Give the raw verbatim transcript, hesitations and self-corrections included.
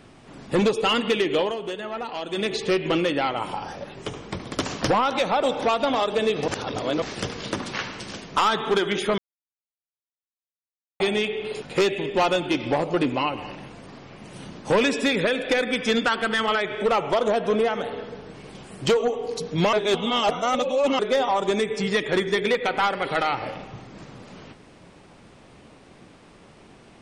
हिंदुस्तान के लिए गौरव देने वाला ऑर्गेनिक स्टेट बनने जा रहा है। वहां के हर उत्पादन ऑर्गेनिक होता है। आज पूरे विश्व में ऑर्गेनिक खेत उत्पादन की बहुत बड़ी मांग है। होलिस्टिक हेल्थ केयर की चिंता करने वाला एक पूरा वर्ग है दुनिया में, जो ऑर्गेनिक चीजें खरीदने के लिए कतार में खड़ा है।